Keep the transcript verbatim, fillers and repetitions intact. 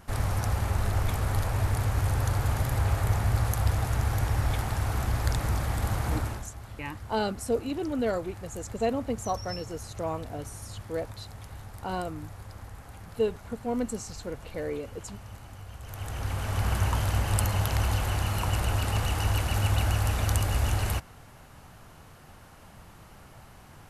Weakness. Yeah. Um, so even when there are weaknesses, because I don't think Saltburn is as strong a script, um, the performances to sort of carry it. It's